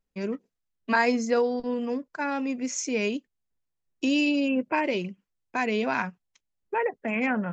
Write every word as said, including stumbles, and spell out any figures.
dinheiro, mas eu nunca me viciei e parei. Parei, eu, ah, vale a pena.